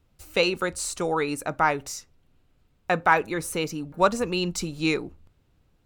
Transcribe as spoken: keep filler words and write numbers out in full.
favourite stories about about your city. What does it mean to you?